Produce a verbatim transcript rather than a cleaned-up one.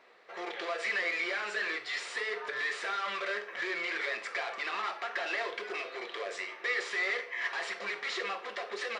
Courtoisie na ilianza le dix-sept décembre deux mille vingt-quatre. Ina maana paka leo tuko mu Courtoisie. P C R asikulipishe makuta kusema